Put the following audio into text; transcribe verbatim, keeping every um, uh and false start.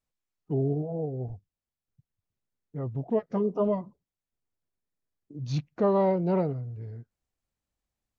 おお。いや、僕はたまたま実家が奈良なんで、